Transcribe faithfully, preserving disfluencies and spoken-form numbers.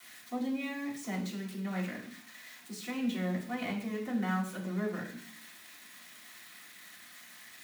holding your accent to reconnoiter. The stranger lay anchored at the mouth of the river.